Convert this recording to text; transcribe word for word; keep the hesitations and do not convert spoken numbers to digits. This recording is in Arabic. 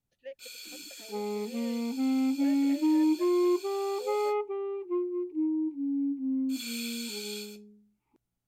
تلاقي بتتحط حاجات كتير ولا في اي حاجة بتحصل.